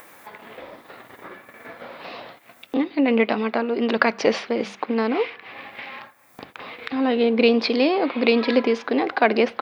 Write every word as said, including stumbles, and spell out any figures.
రెండు టమాటాలు ఇందులో కట్ చేసి వేసుకున్నాను. అలాగే గ్రీన్ చిల్లీ ఒక గ్రీన్ చిల్లీ తీసుకుని అది కడిగేసుకున్నాను.